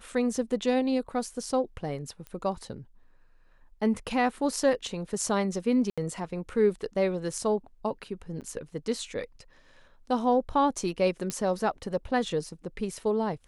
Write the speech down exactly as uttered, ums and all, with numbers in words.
sufferings of the journey across the salt plains were forgotten, and careful searching for signs of Indians having proved that they were the sole occupants of the district, the whole party gave themselves up to the pleasures of the peaceful life